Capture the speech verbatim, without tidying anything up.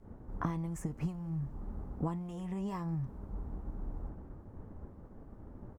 อ่านหนังสือพิมพ์วันนี้หรือยัง